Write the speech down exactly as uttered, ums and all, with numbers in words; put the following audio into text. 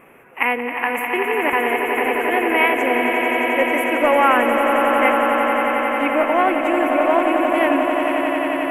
And I was thinking about it, and I couldn't imagine that this could go on, that we were all Jews, we're all Yehudim,